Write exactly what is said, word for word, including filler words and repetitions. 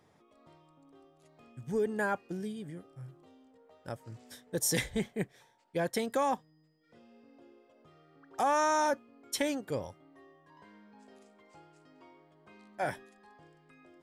You would not believe your... Uh, nothing. Let's see. You got a tinkle? Ah, uh, tinkle. Ah.